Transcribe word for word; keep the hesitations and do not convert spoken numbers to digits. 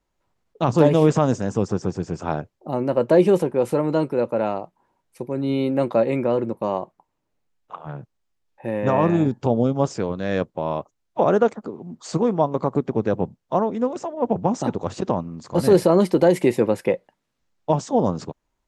あ、そう、井代表、上さんですね。そうそうそうそうそうそう。はい。あ、なんか代表作がスラムダンクだから、そこになんか縁があるのか。はい。へいや、あるえ。と思いますよね。やっぱ、あれだけすごい漫画描くってことは、やっぱ、あの、井上さんもやっぱバスケあ、とかしてたんですかね。あそうです。あの人大好きですよ、バスケ。あ、そうなんですか。